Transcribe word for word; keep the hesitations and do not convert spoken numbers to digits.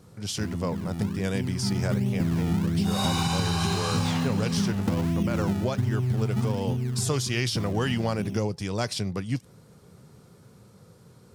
Registered to vote, and I think the N A B C had a campaign to make sure all the players were, you know, registered to vote, no matter what your political association or where you wanted to go with the election. But you